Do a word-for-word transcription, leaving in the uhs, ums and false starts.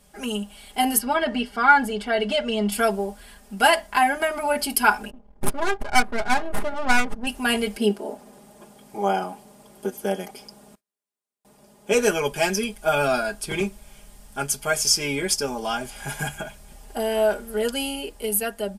me, and this wannabe Fonzie tried to get me in trouble, but I remember what you taught me. Swords are for uncivilized, weak-minded people. Wow. Pathetic. Hey there, little pansy. Uh, Toonie. I'm surprised to see you're still alive. uh, really? Is that the